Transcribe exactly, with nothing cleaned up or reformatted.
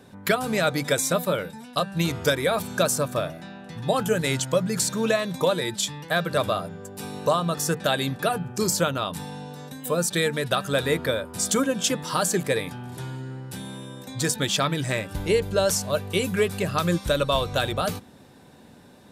कामयाबी का सफर, अपनी दरियाफ्त का सफर। Modern age public school and college Abbottabad, बामकसद तालीम का दूसरा नाम। फर्स्ट ईयर में दाखिला लेकर स्टूडेंटशिप हासिल करें, जिसमें शामिल हैं ए प्लस और ए ग्रेड के हामिल तलबा और तालिबात